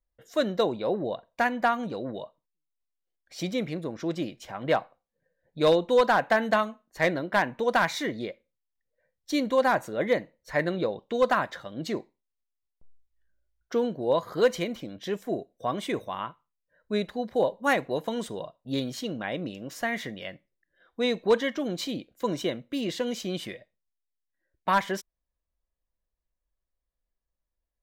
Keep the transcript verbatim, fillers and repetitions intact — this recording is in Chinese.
奋斗有我，担当有我。习近平总书记强调，有多大担当才能干多大事业，尽多大责任才能有多大成就。中国核潜艇之父黄旭华为突破外国封锁隐姓埋名三十年，为国之重器奉献毕生心血。八十